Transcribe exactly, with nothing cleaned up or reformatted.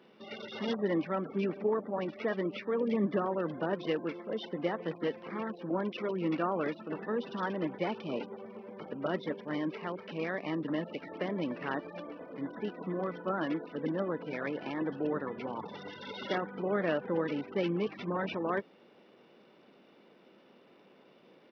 President Trump's new four point seven trillion dollars budget would push the deficit past one trillion dollars for the first time in a decade. The budget plans health care and domestic spending cuts and seeks more funds for the military and a border wall. South Florida authorities say mixed martial arts